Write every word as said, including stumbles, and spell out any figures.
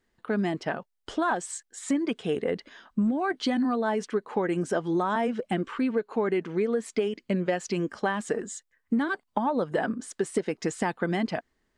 Sacramento, plus syndicated more generalized recordings of live and pre-recorded real estate investing classes, not all of them specific to Sacramento.